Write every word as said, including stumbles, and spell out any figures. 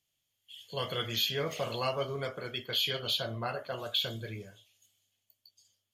La tradició parlava d'una predicació de sant Marc a Alexandria.